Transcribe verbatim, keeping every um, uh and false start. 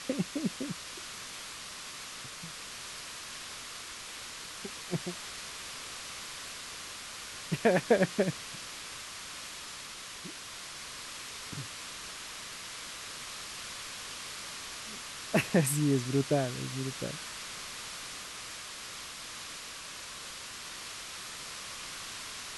Sí, es brutal, es brutal.